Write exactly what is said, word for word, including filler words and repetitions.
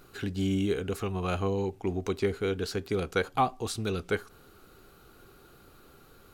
lidí do filmového klubu po těch deseti letech a osmi letech.